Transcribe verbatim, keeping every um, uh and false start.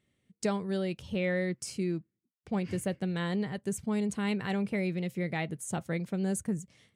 don't really care to point this at the men at this point in time. I don't care even if you're a guy that's suffering from this, because